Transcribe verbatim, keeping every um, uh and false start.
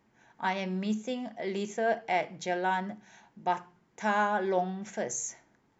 I am meeting Letha at Jalan Batalong first